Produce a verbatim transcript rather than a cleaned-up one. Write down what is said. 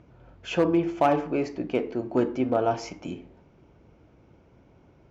Show me five ways to get to Guatemala City.